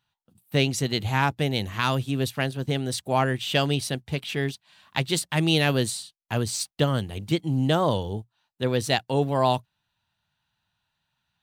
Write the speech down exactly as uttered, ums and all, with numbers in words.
things that had happened and how he was friends with him, the squatter, show me some pictures. I just, I mean, I was, I was stunned. I didn't know there was that overall